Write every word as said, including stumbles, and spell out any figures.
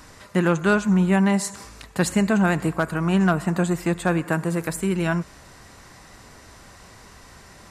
De los dos millones trescientos noventa y cuatro mil novecientos dieciocho habitantes de Castilla y León,